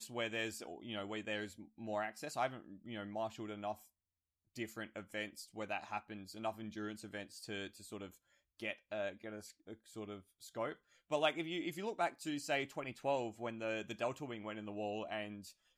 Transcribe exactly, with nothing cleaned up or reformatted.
where there's, you know, where there's more access. I haven't, you know, marshaled enough different events where that happens, enough endurance events to, to sort of get, uh, get a, a sort of scope. But like, if you, if you look back to say twenty twelve when the, the Delta Wing went in the wall and